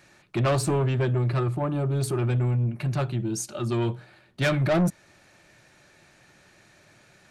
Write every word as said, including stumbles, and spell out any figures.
Genauso wie wenn du in Kalifornien bist oder wenn du in Kentucky bist. Also die haben ganz